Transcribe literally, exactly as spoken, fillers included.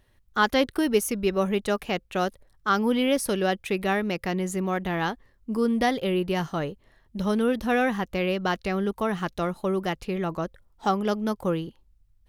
আটাইতকৈ বেছি ব্যৱহৃত ক্ষেত্ৰত আঙুলিৰে চলোৱা ট্ৰিগাৰ মেকানিজমৰ দ্বাৰা গুণডাল এৰি দিয়া হয়, ধনুৰ্ধৰৰ হাতেৰে বা তেওঁলোকৰ হাতৰ সৰুগাঁঠিৰ লগত সংলগ্ন কৰি।